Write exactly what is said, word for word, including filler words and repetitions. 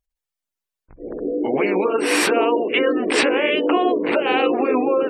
We were so entangled that we would